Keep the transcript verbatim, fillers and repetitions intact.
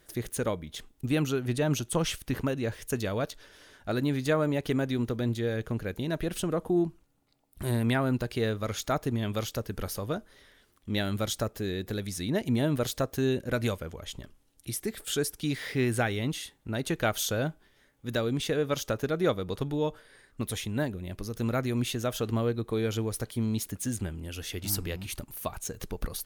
chce robić. Wiem, że wiedziałem, że coś w tych mediach chce działać, ale nie wiedziałem, jakie medium to będzie konkretnie. I na pierwszym roku miałem takie warsztaty, miałem warsztaty prasowe, miałem warsztaty telewizyjne i miałem warsztaty radiowe właśnie. I z tych wszystkich zajęć najciekawsze wydały mi się warsztaty radiowe, bo to było no coś innego, nie? Poza tym radio mi się zawsze od małego kojarzyło z takim mistycyzmem, nie? Że siedzi sobie jakiś tam facet po prostu